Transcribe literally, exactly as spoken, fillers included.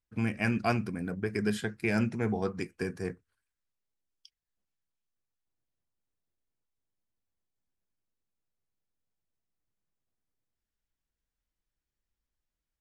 में, अंत में, नब्बे के दशक के अंत में बहुत दिखते थे।